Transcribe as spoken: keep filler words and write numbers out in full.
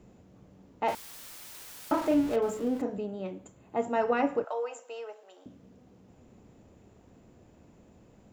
At I think it was inconvenient, as my wife would always be with me.